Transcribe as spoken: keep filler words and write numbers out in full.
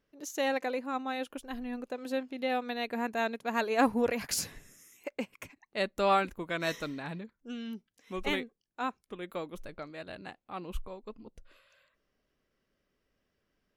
selkälihaa. Mä oon joskus nähnyt jonkun tämmöisen videon. Meneeköhän tää nyt vähän liian hurjaksi? Ehkä. Et oo nyt kukaan et on nähnyt. Mm. Mulla tuli, en... ah. tuli koukusta ekaan mieleen ne anuskoukut, mutta...